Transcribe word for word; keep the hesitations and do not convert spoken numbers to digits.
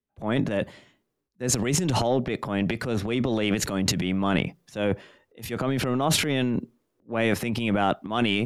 point that there's a reason to hold Bitcoin because we believe it's going to be money. So if you're coming from an Austrian way of thinking about money,